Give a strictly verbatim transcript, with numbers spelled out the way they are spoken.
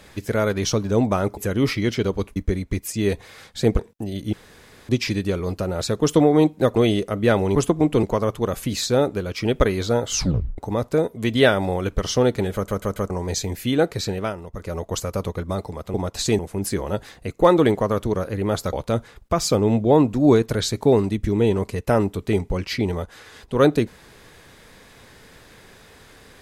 ritirare dei soldi da un banco, a riuscirci, dopo tutte le peripezie sempre decide di allontanarsi. A questo momento noi abbiamo in questo punto un'inquadratura fissa della cinepresa su bancomat, vediamo le persone che nel frattempo hanno messe in fila, che se ne vanno perché hanno constatato che il bancomat se non funziona, e quando l'inquadratura è rimasta quota passano un buon due tre secondi più o meno, che è tanto tempo al cinema, durante i